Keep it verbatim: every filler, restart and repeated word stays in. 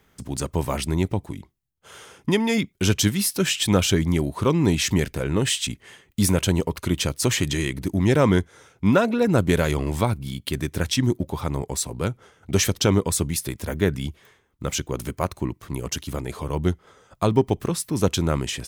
wzbudza poważny niepokój. Niemniej rzeczywistość naszej nieuchronnej śmiertelności i znaczenie odkrycia, co się dzieje, gdy umieramy, nagle nabierają wagi, kiedy tracimy ukochaną osobę, doświadczamy osobistej tragedii, na przykład wypadku lub nieoczekiwanej choroby, albo po prostu zaczynamy się